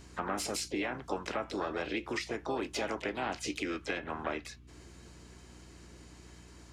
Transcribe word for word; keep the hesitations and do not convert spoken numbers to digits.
Hamazazpian kontratua berrikusteko itxaropena atxiki dute nonbait.